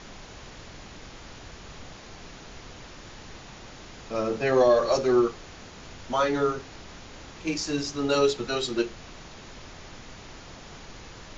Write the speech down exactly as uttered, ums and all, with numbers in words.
Uh, there are other minor cases than those, but those are the